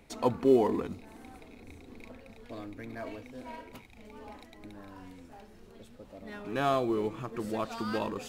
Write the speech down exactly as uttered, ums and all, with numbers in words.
a Borland. Hold on, bring that with it. And then just put that on. Now we'll have to watch the water